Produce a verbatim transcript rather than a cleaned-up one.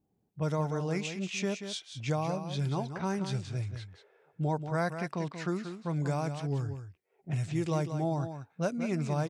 But are relationships, jobs, and all kinds of things more practical truth from God's Word? And if you'd like more, let me invite